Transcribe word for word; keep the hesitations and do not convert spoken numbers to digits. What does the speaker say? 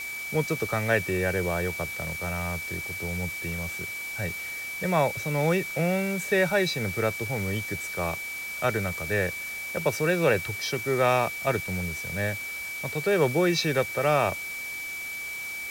もうちょっと考えてやればよかったのかなということを思っています。はい。でまあその音声配信のプラットフォームいくつかある中でやっぱそれぞれ特色があると思うんですよね。まあ、例えばボイシーだったら